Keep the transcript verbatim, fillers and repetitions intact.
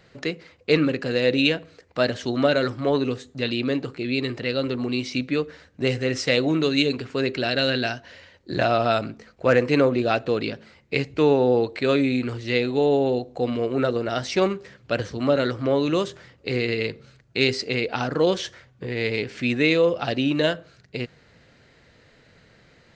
en mercadería para sumar a los módulos de alimentos que viene entregando el municipio desde el segundo día en que fue declarada la, la cuarentena obligatoria. Esto que hoy nos llegó como una donación para sumar a los módulos eh, es eh, arroz, eh, fideo, harina,